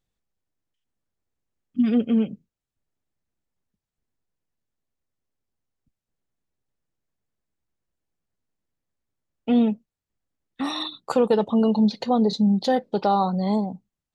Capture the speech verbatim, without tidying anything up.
응, 응, 응. 응. 그러게, 나 방금 검색해봤는데 진짜 예쁘다, 안에.